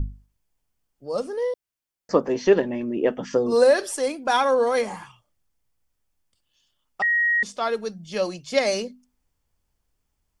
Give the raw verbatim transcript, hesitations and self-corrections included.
Wasn't it? That's what they should have named the episode. Lip Sync Battle Royale. Uh, started with Joey J.